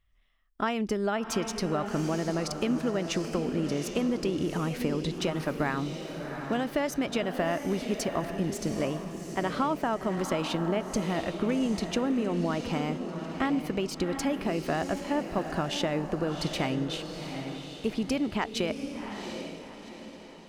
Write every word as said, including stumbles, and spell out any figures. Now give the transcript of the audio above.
I am delighted to welcome one of the most influential thought leaders in the D E I field, Jennifer Brown. When I first met Jennifer, we hit it off instantly, and a half-hour conversation led to her agreeing to join me on Why Care and for me to do a takeover of her podcast show, The Will to Change. If you didn't catch it,